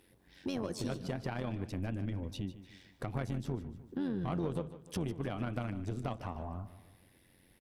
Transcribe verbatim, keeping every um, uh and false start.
灭火器，要家家用个简单的灭火器，赶快先处理。嗯，然后如果说处理不了，那当然你就是到讨啊。